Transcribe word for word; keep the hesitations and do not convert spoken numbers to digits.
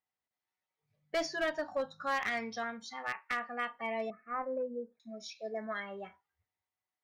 به صورت خودکار انجام شود، اغلب برای حل یک مشکل معین.